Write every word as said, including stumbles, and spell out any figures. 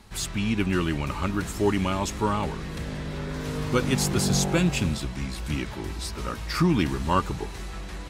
speed of nearly one hundred forty miles per hour. But it's the suspensions of these vehicles that are truly remarkable.